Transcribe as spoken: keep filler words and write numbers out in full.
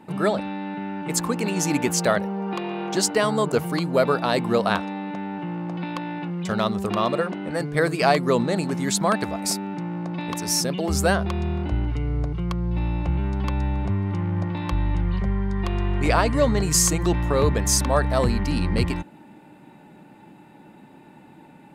Grilling. It's quick and easy to get started. Just download the free Weber iGrill app. Turn on the thermometer and then pair the iGrill Mini with your smart device. It's as simple as that. The iGrill Mini's single probe and smart L E D make it